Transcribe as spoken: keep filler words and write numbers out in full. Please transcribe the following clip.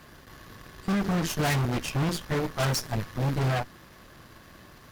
English-language newspapers and media